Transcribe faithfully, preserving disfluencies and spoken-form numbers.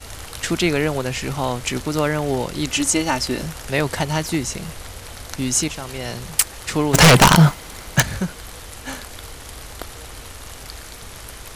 出这个任务的时候只顾做任务，一直接下去，没有看它剧情，语气上面出入太大了。